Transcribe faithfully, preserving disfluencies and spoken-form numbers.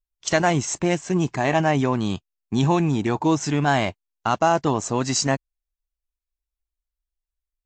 汚いスペースに帰らないように、日本に旅行する前、アパートを掃除しな